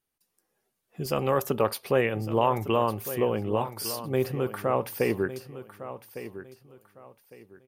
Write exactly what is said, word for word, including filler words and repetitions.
His unorthodox play and long blonde flowing locks made him a crowd favorite.